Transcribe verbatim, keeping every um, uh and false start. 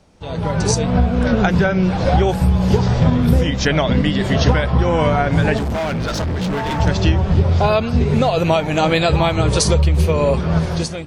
Yeah, great to see. And um, your future, not immediate future, but your um, eligible partner, is that something which would interest you? Um, not at the moment. I mean, at the moment, I'm just looking for just looking